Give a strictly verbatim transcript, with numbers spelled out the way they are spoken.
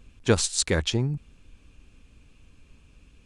Just sketching?